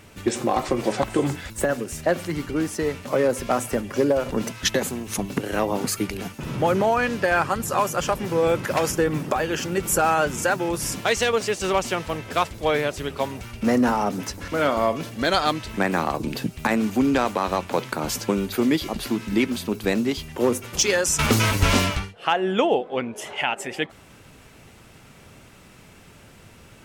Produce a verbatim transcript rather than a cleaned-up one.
Hier ist Marc von Profaktum. Servus, herzliche Grüße, euer Sebastian Briller und Steffen vom Brauhaus Riegeler. Moin moin, der Hans aus Aschaffenburg, aus dem bayerischen Nizza. Servus. Hi, servus, hier ist der Sebastian von Kraftbräu. Herzlich willkommen. Männerabend. Männerabend. Männerabend. Männerabend. Ein wunderbarer Podcast und für mich absolut lebensnotwendig. Prost. Cheers. Hallo und herzlich willkommen.